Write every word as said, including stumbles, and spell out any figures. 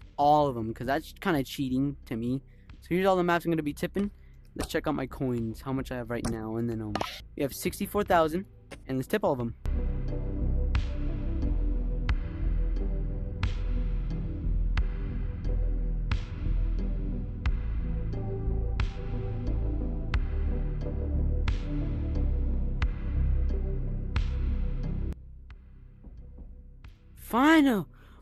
all of them, because that's kind of cheating to me. So here's all the maps I'm going to be tipping. Let's check out my coins, how much I have right now, and then um, we have sixty-four thousand, and let's tip all of them. Final!